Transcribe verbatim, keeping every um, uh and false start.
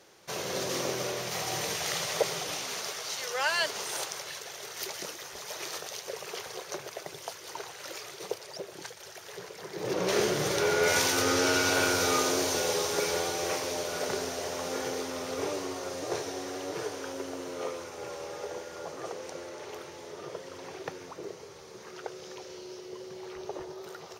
She runs.